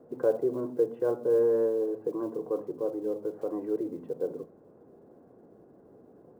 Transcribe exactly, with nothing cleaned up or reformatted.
indicativ în special pe segmentul contribuabililor persoane juridice, pentru